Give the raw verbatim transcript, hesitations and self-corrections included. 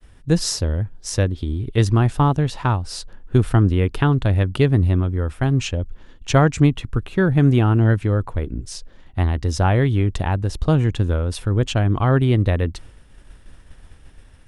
This, sir, said he, is my father's house, who, from the account I have given him of your friendship, charged me to procure him the honor of your acquaintance, and I desire you to add this pleasure to those for which I am already indebted to